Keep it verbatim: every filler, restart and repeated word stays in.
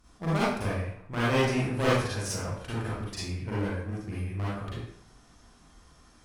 On that day, my lady invited herself to a cup of tea alone with me in my cottage.